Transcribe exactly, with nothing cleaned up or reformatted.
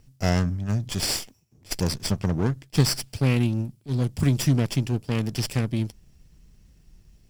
um, you know, just, just doesn't, it's not going to work. Just planning, like putting too much into a plan that just can't be